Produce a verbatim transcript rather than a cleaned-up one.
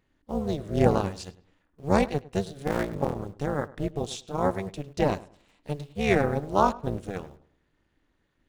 Only realize it. Right at this very moment, there are people starving to death, and here in Lockmanville.